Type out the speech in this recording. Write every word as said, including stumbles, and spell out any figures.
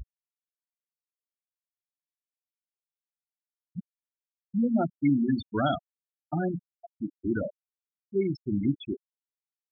You must be Liz Brown. I'm Ludo. Pleased to meet you.